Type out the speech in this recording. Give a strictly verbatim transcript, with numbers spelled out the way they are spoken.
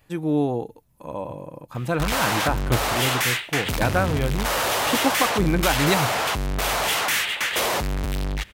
가지고 어, 감사를 한 건 아니다. 그런 얘기도 했고 야당 의원이 피폭받고 있는 거 아니냐.